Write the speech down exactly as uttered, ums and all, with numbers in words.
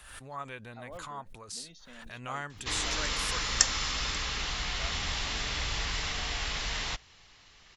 wanted an However, accomplice, an arm to strike for him.